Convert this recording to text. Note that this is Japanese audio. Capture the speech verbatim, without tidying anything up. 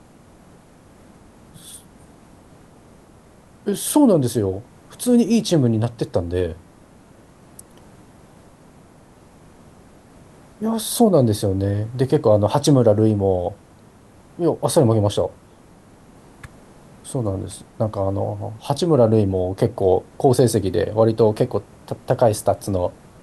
えそうなんですよ。普通にいいチームになってったんで、いや、そうなんですよね。で、結構あの、八村塁も、いや、あっさり負けました。そうなんです。なんかあの、八村塁も結構好成績で、割と結構た高いスタッツの